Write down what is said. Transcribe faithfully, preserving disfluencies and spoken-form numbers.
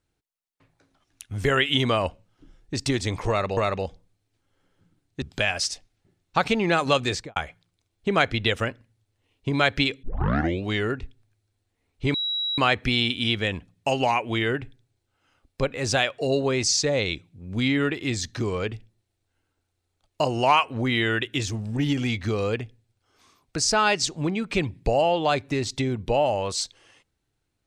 Very emo. This dude's incredible. Incredible. It's best. How can you not love this guy? He might be different. He might be weird. He might be even a lot weird. But as I always say, weird is good. A lot weird is really good. Besides, when you can ball like this dude balls,